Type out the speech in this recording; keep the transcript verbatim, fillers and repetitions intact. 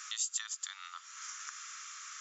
Естественно.